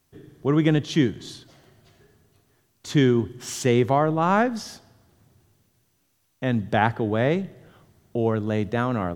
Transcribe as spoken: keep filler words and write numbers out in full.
What are we going to choose? To save our lives and back away, or lay down our